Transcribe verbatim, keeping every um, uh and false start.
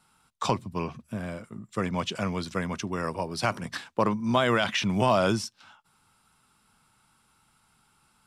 culpable uh, very much and was very much aware of what was happening. But my reaction was,